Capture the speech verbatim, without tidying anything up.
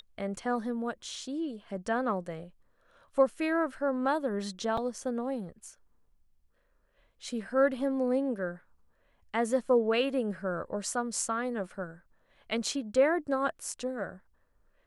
and tell him what she had done all day, for fear of her mother's jealous annoyance. She heard him linger, as if awaiting her or some sign of her, and she dared not stir.